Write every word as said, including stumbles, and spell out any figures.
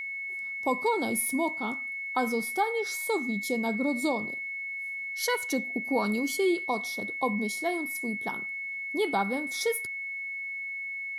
Pokonaj smoka, a zostaniesz sowicie nagrodzony. Szewczyk ukłonił się i odszedł, obmyślając swój plan. Niebawem wszystko